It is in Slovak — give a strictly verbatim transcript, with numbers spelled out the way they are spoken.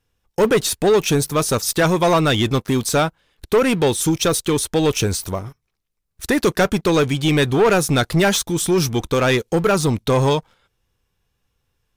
Obeť spoločenstva sa vzťahovala na jednotlivca, ktorý bol súčasťou spoločenstva. V tejto kapitole vidíme dôraz na kňažskú službu, ktorá je obrazom toho,